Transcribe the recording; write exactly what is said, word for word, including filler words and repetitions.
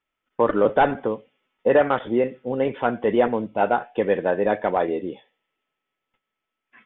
Por lo tanto, era más bien una infantería montada que verdadera caballería.